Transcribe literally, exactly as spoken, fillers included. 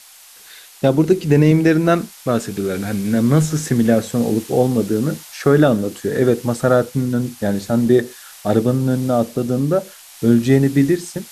Ya buradaki deneyimlerinden bahsediyorlar. Hani na- nasıl simülasyon olup olmadığını şöyle anlatıyor. Evet, Maserati'nin ön- yani sen bir arabanın önüne atladığında öleceğini bilirsin.